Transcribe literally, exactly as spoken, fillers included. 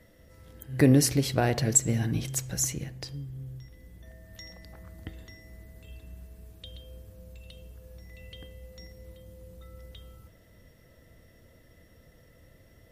genüsslich weiter, als wäre nichts passiert.